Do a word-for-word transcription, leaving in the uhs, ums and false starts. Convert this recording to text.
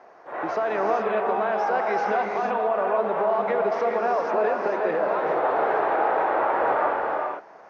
Deciding to run it at the last second. He said, I don't want to run the ball. Give it to someone else. Let him take the hit.